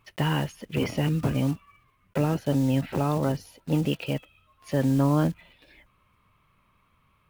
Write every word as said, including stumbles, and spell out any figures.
Stars resembling blossoming flowers indicate the known